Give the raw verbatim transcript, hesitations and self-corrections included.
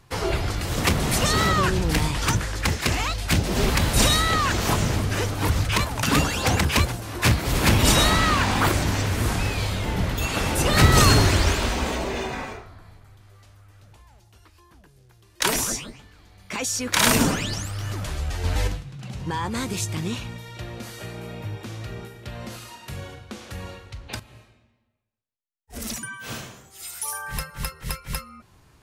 回収完了。まあまあでしたね。